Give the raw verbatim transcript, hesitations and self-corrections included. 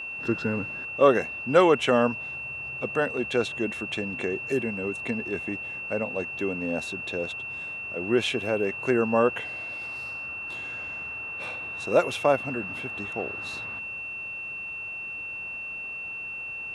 Let's examine. Okay, Noah charm. Apparently tests good for ten K. I don't know, it's kind of iffy. I don't like doing the acid test. I wish it had a clear mark. So that was five hundred fifty holes.